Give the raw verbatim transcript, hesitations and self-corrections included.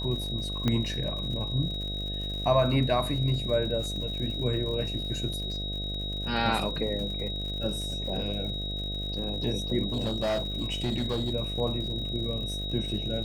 kurz einen Screenshare anmachen. Aber nee, darf ich nicht, weil das natürlich urheberrechtlich geschützt ist. Ah, also, okay, okay. Das äh, ist dem untersagt und steht über jeder Vorlesung drüber. Das dürfte ich leider